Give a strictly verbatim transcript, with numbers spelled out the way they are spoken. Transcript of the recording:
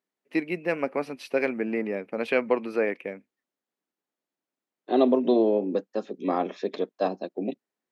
كتير جدًا إنك مثلًا تشتغل بالليل يعني، فأنا شايف برضه زيّك يعني. أنا برضه باتّفق مع الفكرة بتاعتك وم